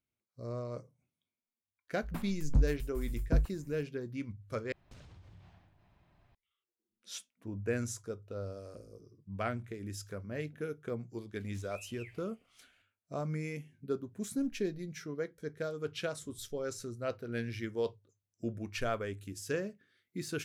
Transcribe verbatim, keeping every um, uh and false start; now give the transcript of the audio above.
А, как би изглеждал или как изглежда един проект студентската банка или скамейка към организацията? Ами да допуснем, че един човек прекарва част от своя съзнателен живот обучавайки се и също